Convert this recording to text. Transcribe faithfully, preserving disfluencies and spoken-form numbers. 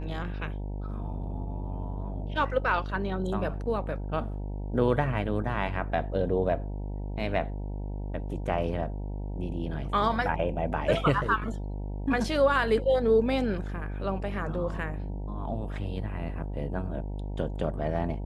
เงี้ยค่ะ อ๋อชอบหรือเปล่าคะแนวนี้ต้องแบบพวกแบบก็ดูได้ดูได้ครับแบบเออดูแบบให้แบบแบบจิตใจแบบดีๆหน่อยอ๋อมันบายบายบาย เรื่องของนะคะมันมันชื่อว่า Little Women ค่ะลองไปหา อ๋อดูค่ะอ๋อโอเคได้ครับเดี๋ยวต้องแบบจดจดไว้แล้วเนี่ย